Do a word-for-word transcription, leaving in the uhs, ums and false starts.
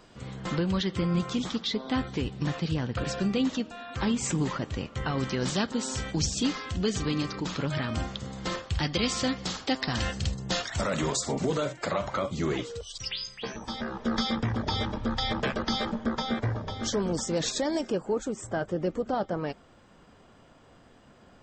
Ви можете не тільки читати матеріали кореспондентів, а й слухати аудіозапис усіх без винятку програм. Адреса така: радіосвобода крапка ю а. Чому священники хочуть стати депутатами?